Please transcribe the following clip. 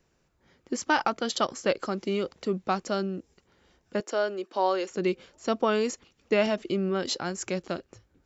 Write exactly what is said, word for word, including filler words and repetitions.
Despite aftershocks that continued to batter, batter Nepal yesterday, Singaporeans there have emerged unscathed.